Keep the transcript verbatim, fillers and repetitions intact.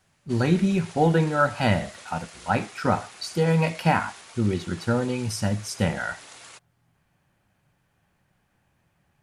Lady holding her head out of light truck staring at cat who is returning said stare.